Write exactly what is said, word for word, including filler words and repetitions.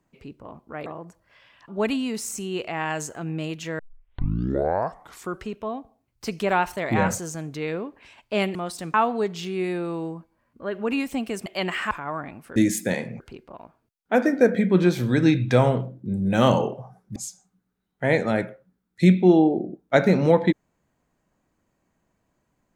people, right? What do you see as a major block for people to get off their yeah. asses and do? And most important, how would you, like, what do you think is empowering for these things? People? I think that people just really don't know, right? Like people, I think more people